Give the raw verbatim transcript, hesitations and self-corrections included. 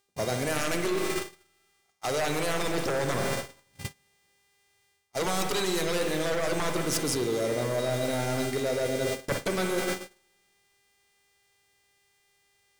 അതങ്ങനെയാണെങ്കിൽ അത് അങ്ങനെയാണ് നമുക്ക് തോന്നണം. അത് മാത്രമേ ഞങ്ങൾ ഞങ്ങൾ അത് മാത്രം ഡിസ്കസ് ചെയ്തു. കാരണം അത് അങ്ങനെയാണെങ്കിൽ അത് അങ്ങനെ പെട്ടെന്ന്